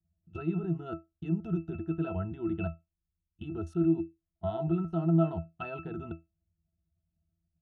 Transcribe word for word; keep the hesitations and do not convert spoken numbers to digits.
Driver ഇന്ന് എന്തൊരു തിടുക്കത്തിലാ വണ്ടി ഓടിക്കണേ. ഈ ബസ് ഒരു ആംബുലൻസ് ആണെന്നാണോ അയാൾ കരുതുന്നത്?